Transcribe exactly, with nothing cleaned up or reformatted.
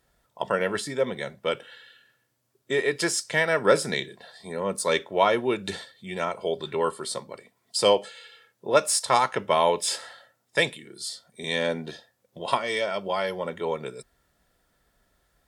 I'll probably never see them again. But it, it just kind of resonated. You know, it's like, why would you not hold the door for somebody? So let's talk about thank yous and why uh, why I want to go into this.